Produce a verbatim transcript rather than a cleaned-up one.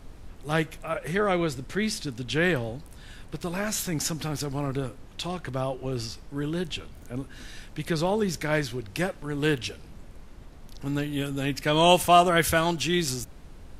like uh, here I was the priest at the jail, but the last thing sometimes I wanted to talk about was religion, and because all these guys would get religion, and they, you know, they'd come, oh, Father, I found Jesus.